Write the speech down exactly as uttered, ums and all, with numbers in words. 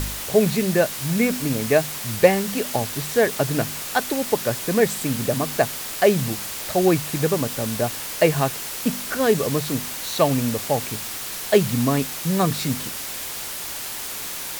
ꯈꯣꯡꯖꯤꯟꯗ ꯂꯦꯞꯂꯤꯉꯩꯗ ꯕꯦꯡꯛꯀꯤ ꯑꯣꯐꯤꯁꯔ ꯑꯗꯨꯅ ꯑꯇꯣꯞꯄ ꯀꯁꯇꯃꯔꯁꯤꯡꯒꯤꯗꯃꯛꯇ ꯑꯩꯕꯨ ꯊꯑꯣꯏꯈꯤꯗꯕ ꯃꯇꯝꯗ ꯑꯩꯍꯥꯛ ꯏꯀꯥꯏꯕ ꯑꯃꯁꯨꯡ ꯁꯥꯎꯅꯤꯡꯕ ꯐꯥꯎꯈꯤ꯫ ꯑꯩꯒꯤ ꯃꯥꯏ ꯉꯥꯡꯁꯤꯟꯈꯤ꯫